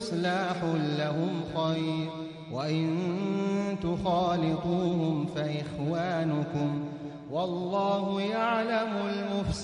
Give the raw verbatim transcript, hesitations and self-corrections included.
إصلاح لهم خير وإن تخالطوهم فإخوانكم والله يعلم المفسدين